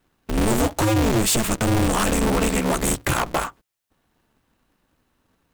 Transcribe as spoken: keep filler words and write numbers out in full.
Nĩgũkorwo cia bata mũno harĩ rũrĩrĩ rwa Gĩikamba.